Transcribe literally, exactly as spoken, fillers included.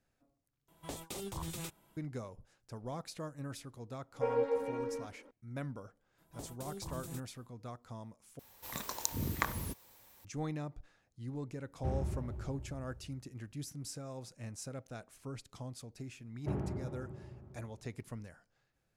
You can go to rockstarinnercircle.com forward slash member. That's rockstarinnercircle.com. Join up. You will get a call from a coach on our team to introduce themselves and set up that first consultation meeting together, and we'll take it from there.